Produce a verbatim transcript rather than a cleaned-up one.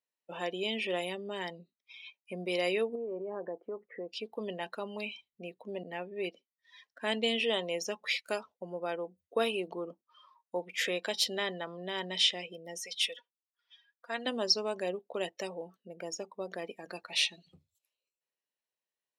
hariyo enjura y'amaani embeera y'obwire eri ahagati y'obucweka ikumi na kamwe n'ikumi na bubiri kandi enjura neeza kuhika omubaro gw'ahaiguru obucweka kinaana na munaana shaaha ina z'ekiro kandi amazooba agarikukurataho nigaza kuba gari ag'akashana.